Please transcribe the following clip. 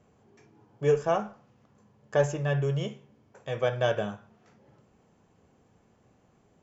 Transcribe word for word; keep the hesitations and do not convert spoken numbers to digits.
Milkha Kasinadhuni and Vandana